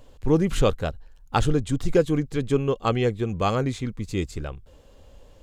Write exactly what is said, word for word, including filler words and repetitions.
প্রদীপ সরকার, আসলে যূথিকা চরিত্রের জন্য আমি একজন বাঙালি শিল্পী চেয়েছিলাম